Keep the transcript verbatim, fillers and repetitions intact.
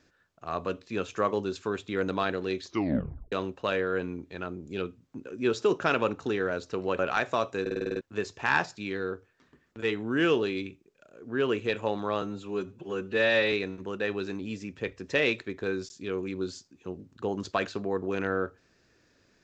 Uh, but you know, struggled his first year in the minor leagues. Still young player, and and I'm you know you know still kind of unclear as to what. But I thought that this past year, they really really hit home runs with Bleday, and Bleday was an easy pick to take because you know he was you know Golden Spikes Award winner.